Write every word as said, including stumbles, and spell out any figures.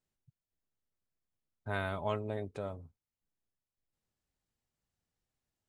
হ্যাঁ, অনলাইনটা